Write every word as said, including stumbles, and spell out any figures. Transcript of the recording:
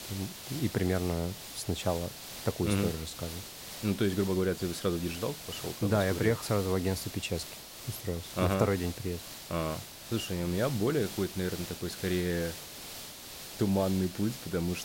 и примерно сначала такую mm-hmm. историю рассказывать. Ну, то есть, грубо говоря, ты сразу в диджитал пошел? Да, я приехал сразу в агентство Печески, устроился ага. на второй день приезда. А. Слушай, у меня более какой-то, наверное, такой скорее туманный путь, потому что